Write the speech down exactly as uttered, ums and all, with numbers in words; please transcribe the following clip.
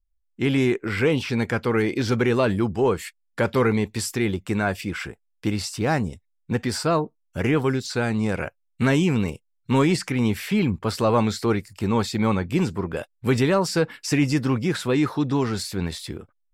Или женщина, которая изобрела любовь, которыми пестрели киноафиши, Перестьяне, написал «Революционера». Наивный, но искренний фильм, по словам историка кино Семена Гинзбурга, выделялся среди других своей художественностью.